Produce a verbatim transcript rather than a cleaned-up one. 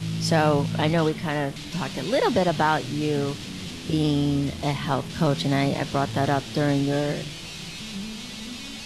So I know we kind of talked a little bit about you being a health coach, and I, I brought that up during your